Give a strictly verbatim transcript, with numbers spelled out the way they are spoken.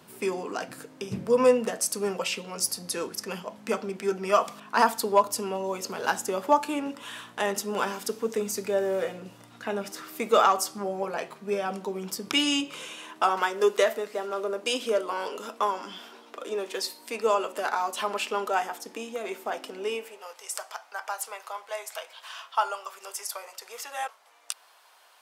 feel like a woman that's doing what she wants to do. It's gonna help, help me build me up. I have to work tomorrow. It's my last day of working, and tomorrow I have to put things together and kind of figure out more like where I'm going to be. Um, I know definitely I'm not gonna be here long. Um, but you know, just figure all of that out. How much longer I have to be here before I can leave. You know, this apartment complex. Like, how long of a notice do I need to give to them?